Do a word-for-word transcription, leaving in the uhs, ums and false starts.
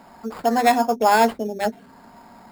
Só na garrafa plástica, no meu